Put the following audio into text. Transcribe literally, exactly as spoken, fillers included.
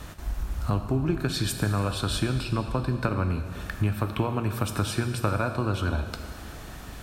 El públic assistent a les sessions no pot intervenir ni efectuar manifestacions de grat o desgrat.